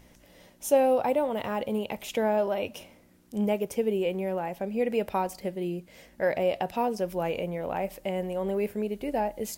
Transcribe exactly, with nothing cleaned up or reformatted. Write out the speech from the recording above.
So I don't want to add any extra, like, negativity in your life. I'm here to be a positivity, or a, a positive light in your life, and the only way for me to do that is